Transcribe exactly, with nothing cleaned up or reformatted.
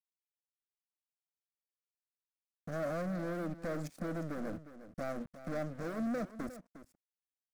Ha, aynen öyle bir tarz işleri böyle. Yani, yani beğenmezsin.